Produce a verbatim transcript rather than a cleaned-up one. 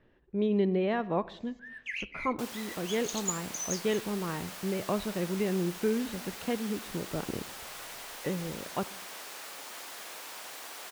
mine nære voksne, så kommer de og hjælper mig, og hjælper mig med også at regulere mine følelser, for det kan de helt små børn ikke. Øh, og